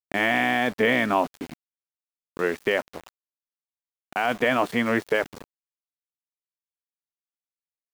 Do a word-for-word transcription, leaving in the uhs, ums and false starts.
adenosine receptor. Adenosine receptor.